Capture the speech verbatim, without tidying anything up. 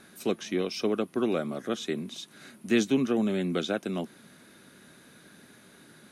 reflexió sobre problemes recents des d'un raonament basat en el